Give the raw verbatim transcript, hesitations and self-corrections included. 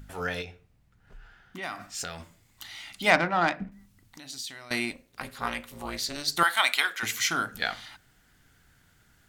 Ray. Yeah. So. Yeah, they're not necessarily iconic voices. They're iconic characters for sure. Yeah.